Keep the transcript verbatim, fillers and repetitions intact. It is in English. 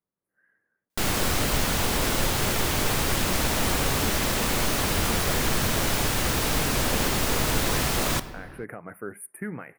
I actually caught my first two mice.